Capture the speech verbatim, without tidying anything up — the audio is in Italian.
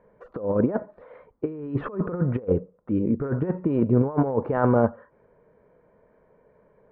storia e i suoi progetti, i progetti di un uomo che ama